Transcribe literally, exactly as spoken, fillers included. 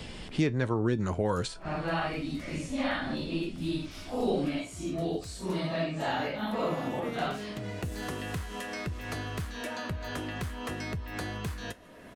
He had never ridden a horse. Parlare di cristiani e di come si può strumentalizzare ancora una volta